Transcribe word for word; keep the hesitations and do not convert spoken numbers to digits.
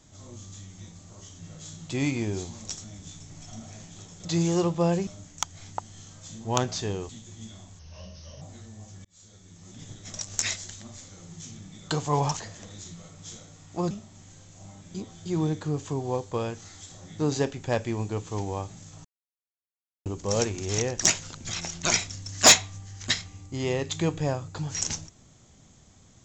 Do you? Do you, little buddy? Want to? Go for a walk? Well, you, you wouldn't go for a walk, bud. Little Zeppy Pappy wouldn't go for a walk. Little buddy, yeah. Yeah, it's good, pal. Come on.